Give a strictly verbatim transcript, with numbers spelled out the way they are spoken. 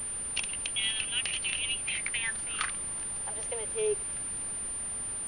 And I'm not going to do anything fancy. I'm just going to take